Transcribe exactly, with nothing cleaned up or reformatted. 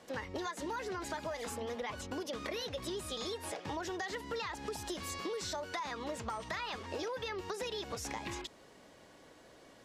Невозможно нам спокойно с ним играть. Будем прыгать и веселиться. Можем даже в пляс пуститься. Мы шалтаем, мы сболтаем, любим пузыри пускать.